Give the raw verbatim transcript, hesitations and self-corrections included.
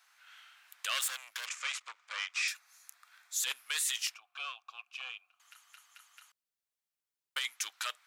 Dozen got Facebook page. Send message to girl called Jane. Going to cut